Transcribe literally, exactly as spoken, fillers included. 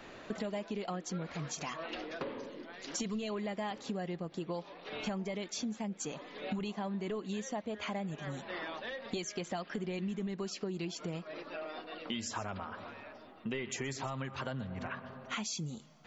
들어갈 길을 얻지 못한지라. 지붕에 올라가 기와를 벗기고 병자를 침상째 무리 가운데로 예수 앞에 달아내리니 예수께서 그들의 믿음을 보시고 이르시되 이 사람아 내 죄 사함을 받았느니라 하시니